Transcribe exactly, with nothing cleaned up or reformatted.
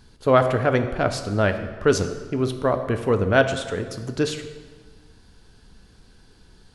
So after having passed a night in prison, he was brought before the magistrates of the district.